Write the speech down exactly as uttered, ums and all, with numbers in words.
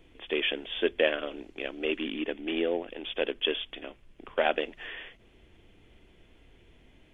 station, sit down, you know, maybe eat a meal instead of just, you know, grabbing